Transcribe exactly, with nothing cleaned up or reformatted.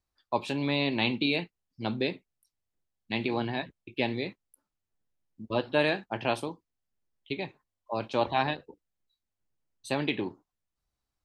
Option में ninety है, नब्बे, नाइन्टी वन है, इक्यानवे, बहत्तर है, अठारह सौ, ठीक है, और चौथा है सेवेंटी टू।